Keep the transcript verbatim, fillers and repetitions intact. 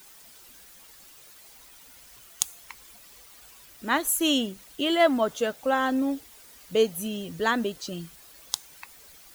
Masi ile moche klanu bedi blambetchen.